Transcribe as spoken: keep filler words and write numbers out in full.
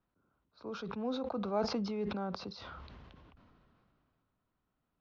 слушать музыку двадцать девятнадцать